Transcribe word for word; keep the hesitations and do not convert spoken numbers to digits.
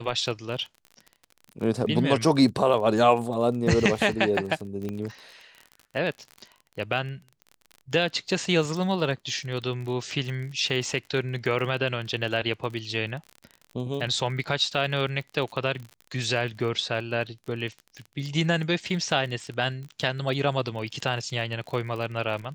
başladılar. Evet, Bilmiyorum. Bunda çok iyi para var ya falan diye böyle başladı yerden dediğin gibi. Evet. Ya ben de açıkçası yazılım olarak düşünüyordum bu film şey sektörünü görmeden önce neler yapabileceğini. Hı hı. Yani son birkaç tane örnekte o kadar güzel görseller, böyle bildiğin hani böyle film sahnesi. Ben kendim ayıramadım o iki tanesini yan yana koymalarına rağmen.